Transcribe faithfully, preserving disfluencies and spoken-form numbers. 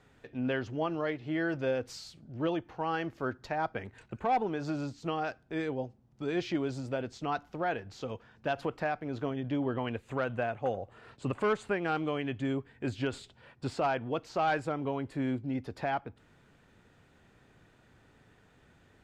And there's one right here that's really prime for tapping. The problem is, is it's not, well, the issue is, is that it's not threaded. So that's what tapping is going to do. We're going to thread that hole. So the first thing I'm going to do is just decide what size I'm going to need to tap it.